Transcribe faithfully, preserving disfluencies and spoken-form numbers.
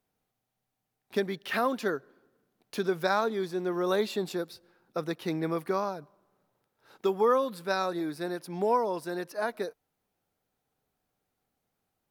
can be counter to the values and the relationships of the kingdom of God. The world's values and its morals and its ethics